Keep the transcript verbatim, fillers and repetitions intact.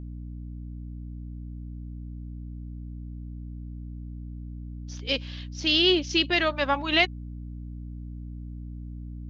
Eh, sí, sí, pero me va muy lento.